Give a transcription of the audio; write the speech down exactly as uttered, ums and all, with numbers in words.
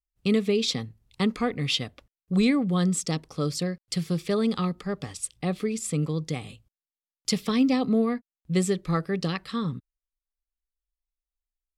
innovation, and partnership, we're one step closer to fulfilling our purpose every single day. To find out more, visit Parker dot com.